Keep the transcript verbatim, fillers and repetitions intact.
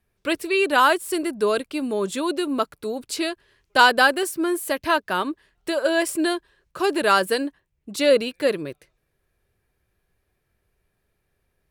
پرتھوی راج سٕنٛدِ دورٕکۍ موٗجوٗدٕ مکتوب چھِ تعدادس منٛز سٮ۪ٹھاہ کم تہٕ ٲسۍ نہٕ خۄد رازن جٲری کٔرمٕتۍ۔